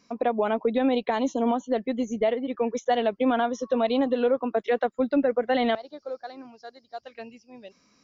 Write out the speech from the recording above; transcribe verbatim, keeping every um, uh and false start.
Opera buona, quei due americani sono mossi dal più desiderio di riconquistare la prima nave sottomarina del loro compatriota Fulton per portarla in America e collocarla in un museo dedicato al grandissimo inventore.